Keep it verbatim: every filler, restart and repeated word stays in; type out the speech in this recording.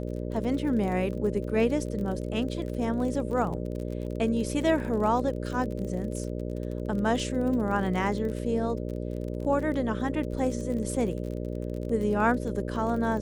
have intermarried with the greatest and most ancient families of Rome, and you see their heraldic cognizance, a mushroom or on an azure field, quartered in a hundred places in the city, with the arms of the colonnades